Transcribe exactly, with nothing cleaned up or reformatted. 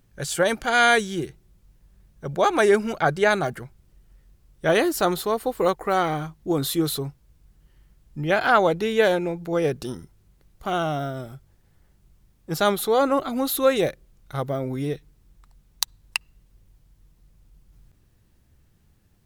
Ɛsrɛn paa yie. Ɛboa ma yɛhu ade anadwo. Yɛayɛ nsamsoɔ foforɔ koraa wɔ nsuo so. Nnua a wɔde yɛɛ no boɔ yɛ den paa. Nsamsoɔ no ahosuo yɛ ahabanwoyɛ.